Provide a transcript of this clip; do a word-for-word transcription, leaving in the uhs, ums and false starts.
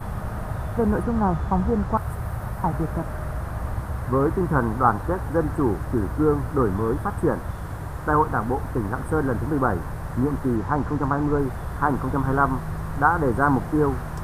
Về nội dung này, phóng viên Quang Hải đề cập. Với tinh thần đoàn kết dân chủ, kỷ cương, đổi mới phát triển, Đại hội Đảng bộ tỉnh Lạng Sơn lần thứ mười bảy, nhiệm kỳ hai nghìn không trăm hai mươi đến hai nghìn không trăm hai mươi lăm đã đề ra mục tiêu